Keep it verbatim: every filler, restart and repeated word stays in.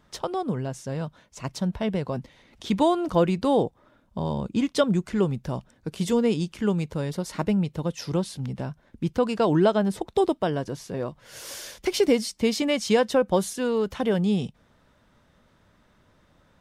천 원 올랐어요. 사천팔백 원. 기본 거리도 어, 일 점 육 킬로미터, 기존의 이 킬로미터에서 사백 미터가 줄었습니다. 미터기가 올라가는 속도도 빨라졌어요. 택시 대신에 지하철, 버스 타려니